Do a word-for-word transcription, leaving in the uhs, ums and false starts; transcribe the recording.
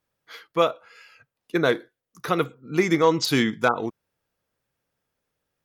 But, you know, kind of leading on to that